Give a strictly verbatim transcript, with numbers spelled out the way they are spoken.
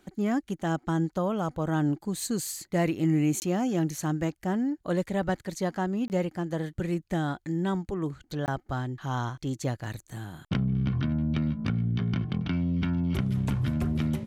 Kita pantau laporan khusus dari Indonesia yang disampaikan oleh kerabat kerja kami dari kantor berita enam puluh delapan H di Jakarta.